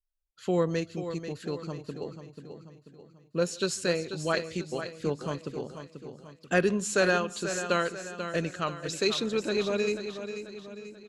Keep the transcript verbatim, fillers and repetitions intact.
for making for people make, feel comfortable. comfortable. Let's just say Let's just white say people white feel comfortable. comfortable. I didn't set I didn't out to start, start any conversations with anybody.